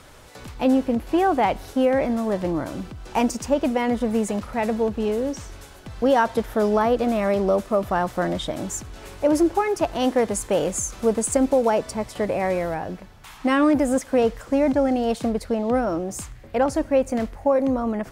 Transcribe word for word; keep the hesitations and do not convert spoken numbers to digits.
And you can feel that here in the living room. And to take advantage of these incredible views, we opted for light and airy, low-profile furnishings. It was important to anchor the space with a simple white textured area rug. Not only does this create clear delineation between rooms, it also creates an important moment of